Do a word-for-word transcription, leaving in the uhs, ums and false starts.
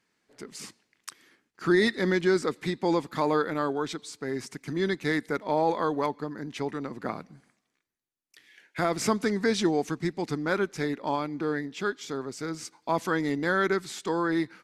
Create images of people of color in our worship space to communicate that all are welcome and children of God. Have something visual for people to meditate on during church services, offering a narrative, story,